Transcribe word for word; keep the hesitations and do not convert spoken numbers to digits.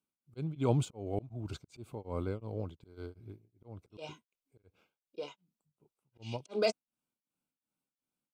vanvittig omsorg og omhu, der skal til for at lave noget ordentligt, øh, et ordentligt katalog. Ja. Ja. Hvor, hvor,